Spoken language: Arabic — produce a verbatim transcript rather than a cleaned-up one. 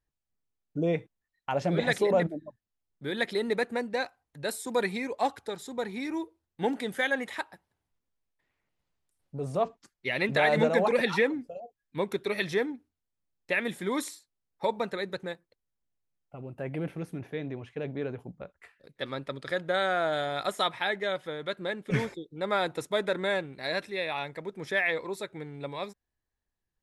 ليه؟ علشان بيقول لك بيحسوه قريب لان منهم. بيقول لك لان باتمان ده ده السوبر هيرو، اكتر سوبر هيرو ممكن فعلا يتحقق. بالظبط. يعني انت ده عادي ده لو ممكن تروح واحد عنده الجيم، خيال. ممكن تروح الجيم تعمل فلوس، هوبا انت بقيت باتمان. طب وانت هتجيب الفلوس من فين؟ دي مشكله كبيره دي، خد بالك. انت ما انت متخيل ده اصعب حاجه في باتمان فلوسه، انما انت سبايدر مان هات لي عنكبوت مشع يقرصك من لا مؤاخذه.